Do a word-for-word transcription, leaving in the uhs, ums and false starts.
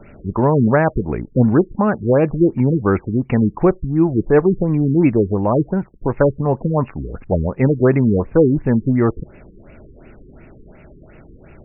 is growing rapidly, and Richmont Graduate University can equip you with everything you need as a licensed professional counselor while integrating your faith into your